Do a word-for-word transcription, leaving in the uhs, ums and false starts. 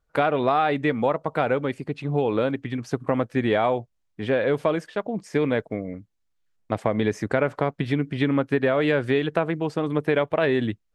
caro lá e demora pra caramba e fica te enrolando e pedindo pra você comprar material. Já, eu falo isso que já aconteceu, né, com na família, assim. O cara ficava pedindo, pedindo material e ia ver, ele tava embolsando os material pra ele.